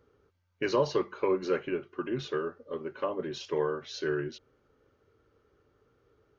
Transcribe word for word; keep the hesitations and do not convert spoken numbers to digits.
He is also co-executive producer of the Comedy Store series.